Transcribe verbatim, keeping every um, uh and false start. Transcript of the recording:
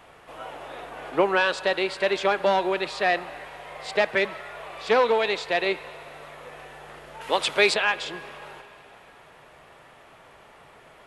Run round steady, steady showing ball going this end. Step in, still going this steady. Wants a piece of action.